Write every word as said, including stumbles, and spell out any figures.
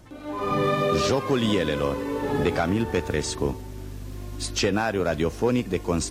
Jocul Ielelor de Camil Petrescu. Scenariu radiofonic de Constantin